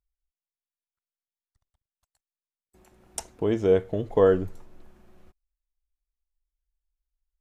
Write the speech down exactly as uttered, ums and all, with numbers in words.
Pois é, concordo.